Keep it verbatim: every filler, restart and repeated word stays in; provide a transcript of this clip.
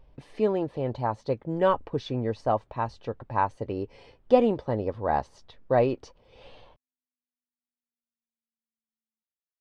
feeling fantastic, not pushing yourself past your capacity, getting plenty of rest, right?